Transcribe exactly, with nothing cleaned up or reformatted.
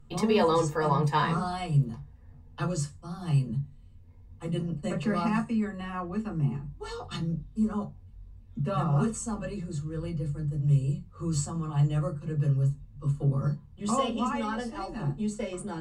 to be alone for a long time. Fine. I was fine. I didn't think. But you're love... happier now with a man. Well, I'm, you know, Duh. I'm with somebody who's really different than me, who's someone I never could have been with before. You say oh, he's not an alpha. That? You say he's not.